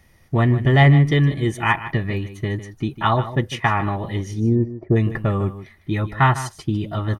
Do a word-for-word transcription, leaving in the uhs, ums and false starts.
When Blendin is activated, the alpha channel is used to encode the opacity of a